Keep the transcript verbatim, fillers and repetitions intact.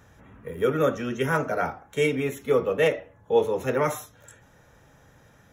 夜のじゅうじはんから ケービーエス 京都で放送されます。